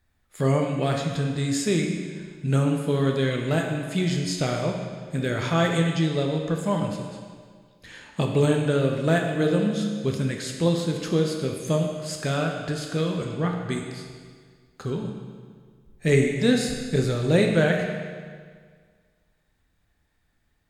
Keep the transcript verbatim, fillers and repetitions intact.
From Washington, D C, known for their Latin fusion style and their high energy level performances. A blend of Latin rhythms with an explosive twist of funk, ska, disco, and rock beats. Cool. Hey, this is a laid back